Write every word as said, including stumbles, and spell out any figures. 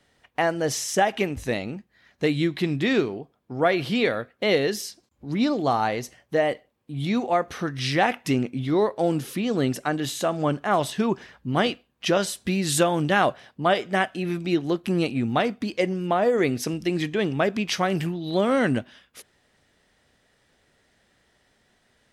And the second thing that you can do right here is realize that you are projecting your own feelings onto someone else who might just be zoned out, might not even be looking at you, might be admiring some things you're doing, might be trying to learn.